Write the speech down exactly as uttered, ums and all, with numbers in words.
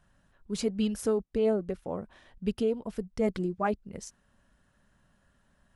which had been so pale before, became of a deadly whiteness.